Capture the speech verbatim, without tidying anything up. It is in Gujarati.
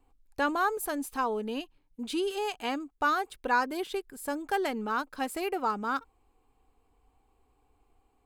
તમામ સંસ્થાઓને જીએએમ પાંચ પ્રાદેશિક સંકલનમાં ખસેડવામાં